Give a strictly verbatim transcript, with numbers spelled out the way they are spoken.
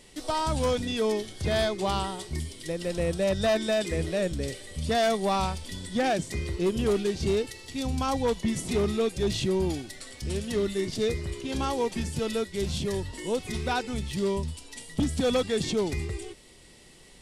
báwo ni o ṣe wà lẹ́lẹ́lẹ́lẹ́lẹ́lẹ́lẹ́ ṣe wà yes èmi ò lè ṣe kí n má wo Bísí Ológe show èmi ò lè ṣe kí n má wo Bísí Ológe show ó ti gbádùn jù o Bísí Ológe show.